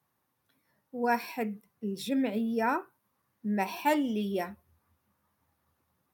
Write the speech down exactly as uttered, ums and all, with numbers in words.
واحد الجمعية محلية.